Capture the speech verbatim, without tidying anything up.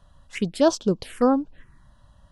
She just looked firm